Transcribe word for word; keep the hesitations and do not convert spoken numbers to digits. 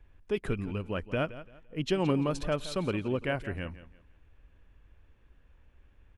They couldn't live like that. A gentleman must have somebody to look after him.